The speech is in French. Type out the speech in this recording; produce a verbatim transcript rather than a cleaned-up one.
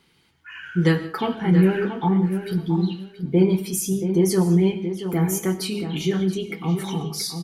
Le campagnol amphibie bénéficie désormais d'un statut juridique en France.